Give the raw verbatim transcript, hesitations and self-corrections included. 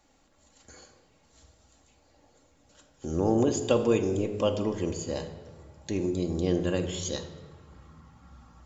но мы с тобой не подружимся, ты мне не нравишься.